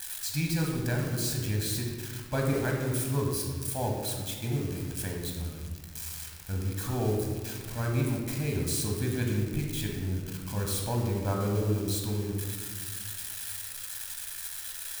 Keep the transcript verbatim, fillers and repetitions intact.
Its details were doubtless suggested by the island floods and fogs which inundate the famous island, and recalled the primeval chaos so vividly pictured in the corresponding Babylonian story.